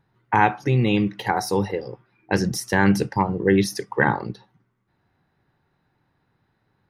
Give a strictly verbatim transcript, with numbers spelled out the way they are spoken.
Aptly named Castle Hill, as it stands upon raised ground.